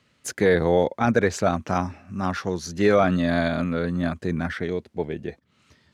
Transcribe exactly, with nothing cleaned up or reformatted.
adresáta nášho zdieľania tej našej odpovede.